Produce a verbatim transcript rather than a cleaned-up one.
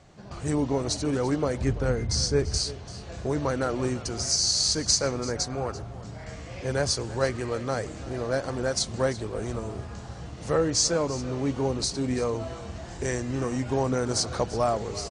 He would go in the studio. We might get there at six. We might not leave till six, seven the next morning. And that's a regular night. You know, that, I mean, that's regular, you know. Very seldom do we go in the studio and, you know, you go in there and it's a couple hours.